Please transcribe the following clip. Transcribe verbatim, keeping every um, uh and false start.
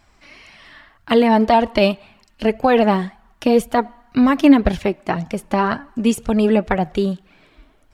Al levantarte, recuerda que esta máquina perfecta que está disponible para ti